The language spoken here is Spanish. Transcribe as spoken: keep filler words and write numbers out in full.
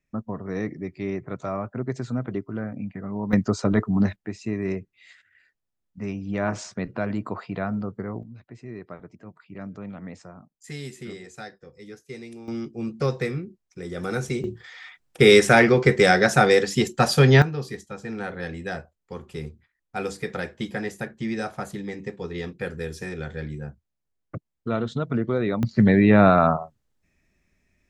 Me acordé de que trataba, creo que esta es una película en que en algún momento sale como una especie de, de jazz metálico girando, creo, una especie de aparatito girando en la mesa. Sí, sí, Creo, exacto. Ellos tienen un, un tótem, le llaman así, que es algo que te haga saber si estás soñando o si estás en la realidad, porque a los que practican esta actividad fácilmente podrían perderse de la realidad. claro, es una película, digamos, que media,